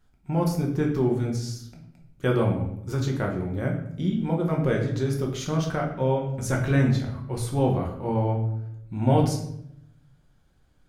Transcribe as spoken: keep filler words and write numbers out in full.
Mocny tytuł, więc wiadomo, zaciekawił mnie. I mogę wam powiedzieć, że jest to książka o zaklęciach, o słowach, o mocy.